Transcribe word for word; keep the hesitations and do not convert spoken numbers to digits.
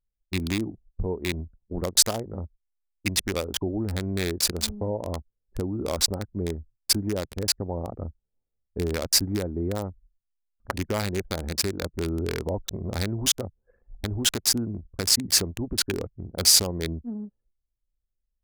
elev på en Rudolf Steiner-inspireret skole. Han øh, sætter sig for at tage ud og snakke med tidligere klassekammerater øh, og tidligere lærere. Og det gør han efter, at han selv er blevet øh, voksen. Og han husker, han husker tiden præcis som du beskriver den, altså som en, mm.